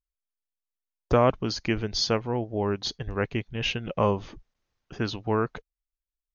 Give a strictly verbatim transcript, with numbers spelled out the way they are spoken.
Dodd was given several awards in recognition of his work.